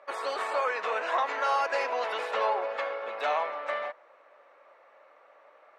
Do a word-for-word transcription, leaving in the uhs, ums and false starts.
I'm so sorry, but I'm not able to slow down.